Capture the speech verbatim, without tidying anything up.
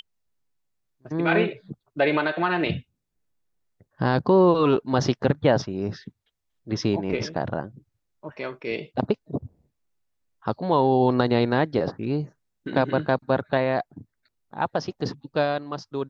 Mas Gimari, Hmm, dari mana ke mana nih? aku masih kerja sih di sini Oke, sekarang. oke, oke. Tapi aku mau nanyain aja sih Mm-mm. kabar-kabar kayak apa sih kesibukan Mas Dodi